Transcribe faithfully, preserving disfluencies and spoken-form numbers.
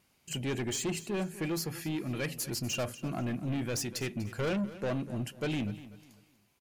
Er studierte Geschichte, Philosophie und Rechtswissenschaften an den Universitäten Köln, Bonn und Berlin.